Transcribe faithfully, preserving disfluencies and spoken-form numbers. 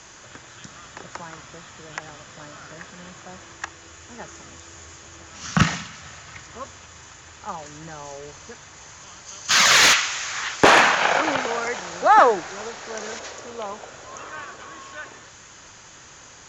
The flying fish, do they have all the flying fish and that stuff? I got so much stuff. Oh no. Yep. Oh Lord. Whoa! Another splitter. Too low.